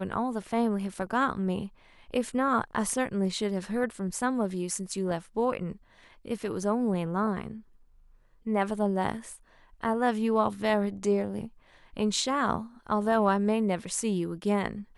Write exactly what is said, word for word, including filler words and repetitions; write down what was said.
and all the family have forgotten me. If not, I certainly should have heard from some of you since you left Boynton, if it was only a line. Nevertheless, I love you all very dearly, and shall, although I may never see you again.